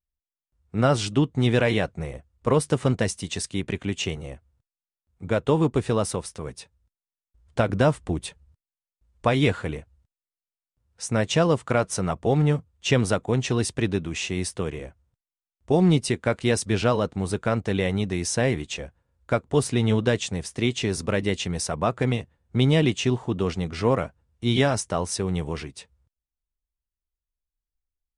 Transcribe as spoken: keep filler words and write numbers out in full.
Нас ждут невероятные, просто фантастические приключения. Готовы пофилософствовать? Тогда в путь. Поехали. Сначала вкратце напомню, чем закончилась предыдущая история. Помните, как я сбежал от музыканта Леонида Исаевича, как после неудачной встречи с бродячими собаками меня лечил художник Жора, и я остался у него жить.